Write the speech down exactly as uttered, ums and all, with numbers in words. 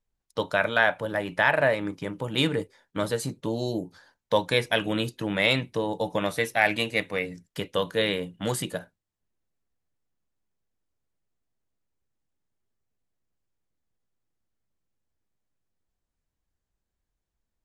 tocar la, pues, la guitarra en mis tiempos libres. No sé si tú toques algún instrumento o conoces a alguien que, pues, que toque música.